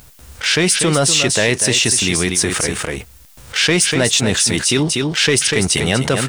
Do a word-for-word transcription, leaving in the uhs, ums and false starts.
шесть у нас считается счастливой цифрой. шесть ночных светил, шесть континентов,